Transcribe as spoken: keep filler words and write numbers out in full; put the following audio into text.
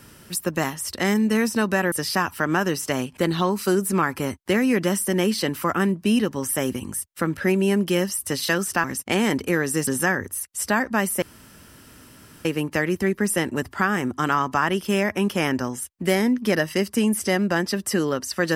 the best, and there's no better to shop for Mother's Day than Whole Foods Market. They're your destination for unbeatable savings, from premium gifts to showstoppers and irresistible desserts. Start by saving thirty-three percent with Prime on all body care and candles. Then get a fifteen stem bunch of tulips for just